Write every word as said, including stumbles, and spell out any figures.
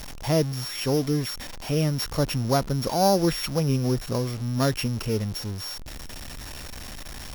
Heads, shoulders, hands clutching weapons, all were swinging with those marching cadences.